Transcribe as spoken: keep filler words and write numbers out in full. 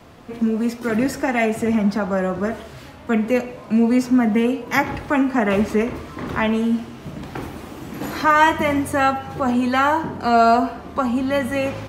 Movies produce करायचे ह्यांच्याबरोबर, पण ते मूवीजमध्ये ॲक्ट पण करायचे. आणि हा त्यांचा पहिला पहिलं जे